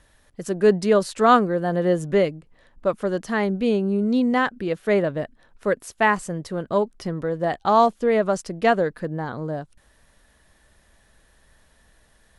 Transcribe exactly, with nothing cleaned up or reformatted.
It's a good deal stronger than it is big, but for the time being you need not be afraid of it, for it's fastened to an oak timber that all three of us together could not lift."